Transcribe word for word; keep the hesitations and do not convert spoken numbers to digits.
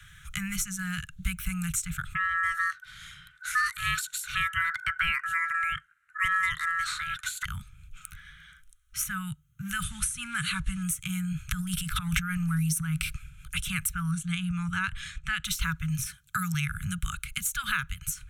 And this is a big thing that's different. He asks Hagrid about Voldemort when they're in the sack still. So the whole scene that happens in the Leaky Cauldron where he's like, I can't spell his name, all that, that just happens earlier in the book. It still happens,